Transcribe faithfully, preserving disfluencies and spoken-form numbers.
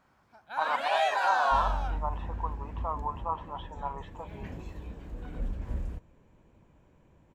I van ser conduïts alguns dels nacionalistes indis.